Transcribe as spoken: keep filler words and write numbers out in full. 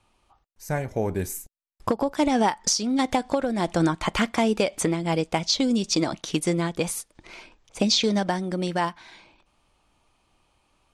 西宝です。ここからは新型コロナとの戦いでつながれた中日の絆です。先週の番組は